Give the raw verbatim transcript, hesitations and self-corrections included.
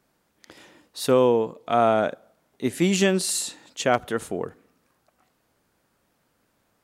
So, uh, Ephesians chapter four.